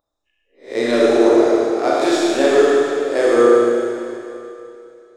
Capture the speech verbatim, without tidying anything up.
In other words, I've just never, ever